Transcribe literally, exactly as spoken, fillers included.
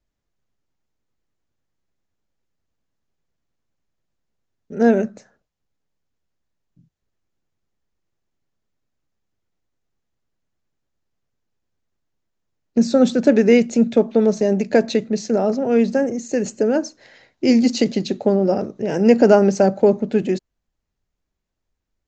Evet. E sonuçta tabii reyting toplaması yani dikkat çekmesi lazım. O yüzden ister istemez ilgi çekici konular yani ne kadar mesela korkutucu.